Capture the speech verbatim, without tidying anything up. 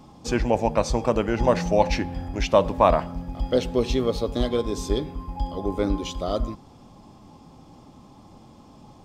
seja uma vocação cada vez mais forte no estado do Pará. A pesca esportiva só tem a agradecer ao governo do estado.